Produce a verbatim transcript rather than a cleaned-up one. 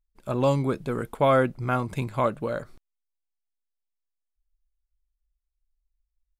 along with the required mounting hardware.